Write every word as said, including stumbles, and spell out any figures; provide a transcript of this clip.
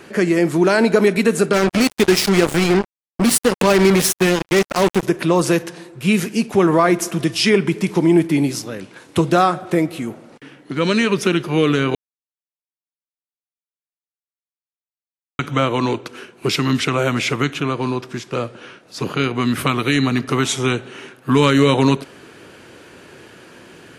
לקיים, ואולי אני גם אגיד את זה באנגלית כדי שהוא יבין, Mister Prime Minister, get out of the closet, give equal rights to the G L B T community in Israel. תודה, thank you. וגם אני רוצה לקרוא לראש בארונות. ראש הממשלה היה משווק של ארונות, כפי שאתה זוכר, במפעל רים. אני מקווה שזה לא היו ארונות.